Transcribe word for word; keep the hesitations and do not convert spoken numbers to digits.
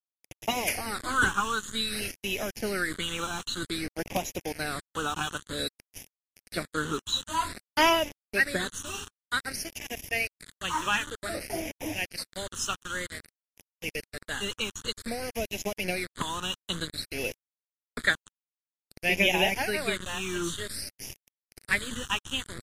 Oh, uh, alright, how is the, the artillery being able to actually be requestable now without having to jump through hoops? Um, I mean, bats? I'm still trying to think, like, do I have to run a pool? Can I just call the sucker in and leave it like that? It, it's, it's more of a just let me know you're calling it, and then just do it. Okay. Because yeah, it actually gives like you... It's just, I need to, I can't